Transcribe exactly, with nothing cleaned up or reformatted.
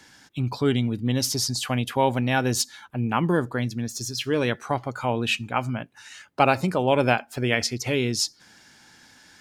including with ministers since twenty twelve. And now there's a number of Greens ministers. It's really a proper coalition government. But I think a lot of that for the A C T is